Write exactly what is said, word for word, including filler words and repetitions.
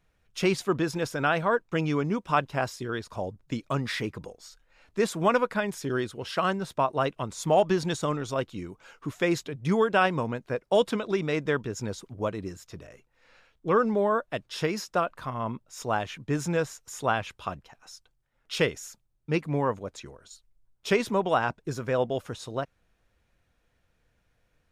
Chase for Business and iHeart bring you a new podcast series called The Unshakables. This one-of-a-kind series will shine the spotlight on small business owners like you who faced a do-or-die moment that ultimately made their business what it is today. Learn more at chase.com slash business slash podcast. Chase, make more of what's yours. Chase mobile app is available for select